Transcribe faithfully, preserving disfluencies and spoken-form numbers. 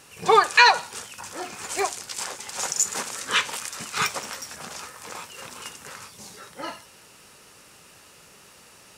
Turn out!